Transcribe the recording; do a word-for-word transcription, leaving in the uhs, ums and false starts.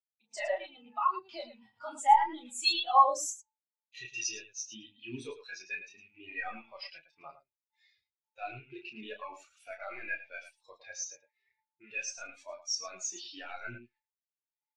Tönen in Banken, Konzernen, C E Os, kritisiert die Juso-Präsidentin Miriam Hostettmann. Dann blicken wir auf vergangene W E F-Proteste. Gestern vor zwanzig Jahren